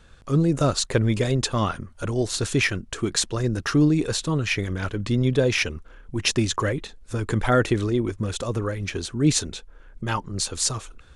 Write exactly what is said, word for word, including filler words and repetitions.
Only thus can we gain time at all sufficient to explain the truly astonishing amount of denudation which these great, though comparatively with most other ranges recent, mountains have suffered.